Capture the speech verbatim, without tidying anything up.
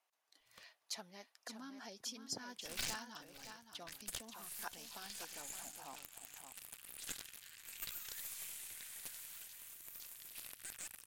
尋日咁啱喺尖沙咀嘉南圍撞見中學隔離班嘅舊同學。